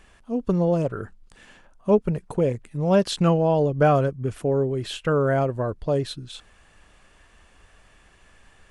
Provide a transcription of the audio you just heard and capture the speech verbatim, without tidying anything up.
Open the letter. Open it quick and let's know all about it before we stir out of our places.